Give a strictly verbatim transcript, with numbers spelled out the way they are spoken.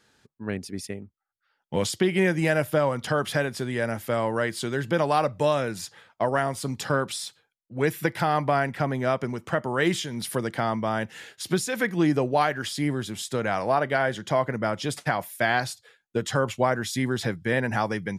remains to be seen. Well, speaking of the N F L and Terps headed to the N F L, right? So there's been a lot of buzz around some Terps with the combine coming up and with preparations for the combine. Specifically, the wide receivers have stood out. A lot of guys are talking about just how fast the Terps wide receivers have been and how they've been